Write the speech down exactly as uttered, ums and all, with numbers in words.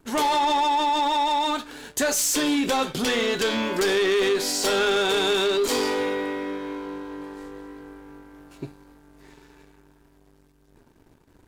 Road to see the bleeding races.